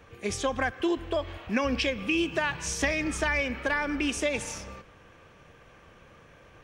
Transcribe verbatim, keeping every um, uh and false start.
E soprattutto non c'è vita senza entrambi i sessi.